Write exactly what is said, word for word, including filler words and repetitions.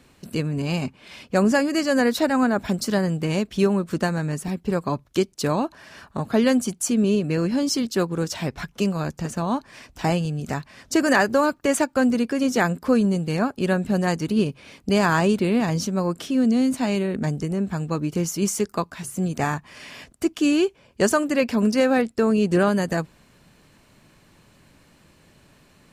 때문에 영상 휴대전화를 촬영하나 반출하는데 비용을 부담하면서 할 필요가 없겠죠. 어, 관련 지침이 매우 현실적으로 잘 바뀐 것 같아서 다행입니다. 최근 아동학대 사건들이 끊이지 않고 있는데요. 이런 변화들이 내 아이를 안심하고 키우는 사회를 만드는 방법이 될 수 있을 것 같습니다. 특히 여성들의 경제활동이 늘어나다